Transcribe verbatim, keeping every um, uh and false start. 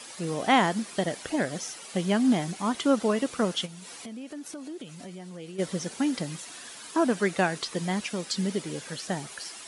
We will add that at Paris a young man ought to avoid approaching and even saluting a young lady of his acquaintance out of regard to the natural timidity of her sex.